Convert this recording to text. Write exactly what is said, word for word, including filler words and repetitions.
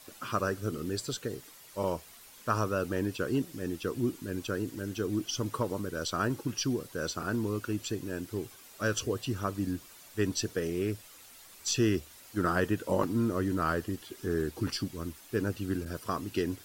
har der ikke været noget mesterskab, og der har været manager ind, manager ud, manager ind, manager ud, som kommer med deres egen kultur, deres egen måde at gribe tingene an på, og jeg tror, at de har ville vende tilbage til United-ånden og United-kulturen. Den har de ville have frem igen,